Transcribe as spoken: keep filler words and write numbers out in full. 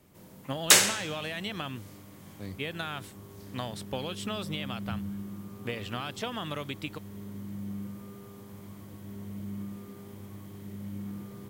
No oni majú, ale ja nemám. Hej. Jedna, no spoločnosť nemá tam. Vieš, no a čo mám robiť, ty ko...